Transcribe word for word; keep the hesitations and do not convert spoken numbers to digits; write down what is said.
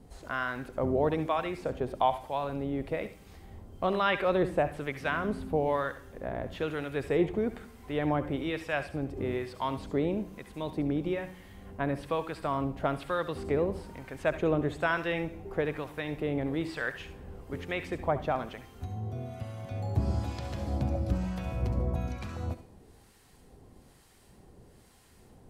and awarding bodies such as Ofqual in the U K. Unlike other sets of exams for uh, children of this age group, the N Y P E assessment is on screen, it's multimedia, and it's focused on transferable skills in conceptual understanding, critical thinking, and research, which makes it quite challenging.